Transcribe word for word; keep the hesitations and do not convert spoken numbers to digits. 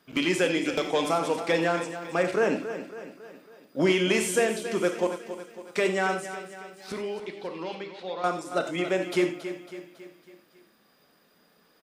be listening to the concerns of Kenyans. My friend, we listened to the Kenyans through economic forums that we even came